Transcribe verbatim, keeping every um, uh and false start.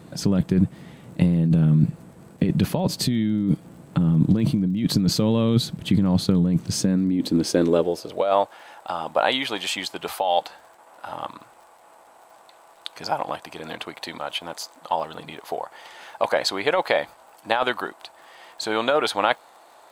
selected, and um, it defaults to um, linking the mutes and the solos, but you can also link the send mutes and the send levels as well. Uh, but I usually just use the default because um, I don't like to get in there and tweak too much, and that's all I really need it for. Okay, so we hit OK. Now they're grouped. So you'll notice when I